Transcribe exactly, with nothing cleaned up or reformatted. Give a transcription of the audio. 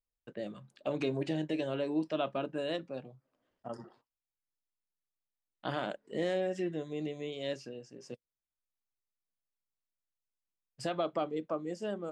tema. Aunque hay mucha gente que no le gusta la parte de él, pero... Ajá, eh, sí, de mini me, ese, ese, ese. O sea, para mí, para mí ese es